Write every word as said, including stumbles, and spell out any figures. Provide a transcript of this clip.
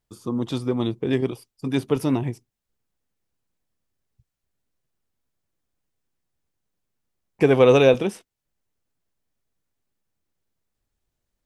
Son muchos demonios callejeros. Son diez personajes. ¿Que te fuera a salir al tres?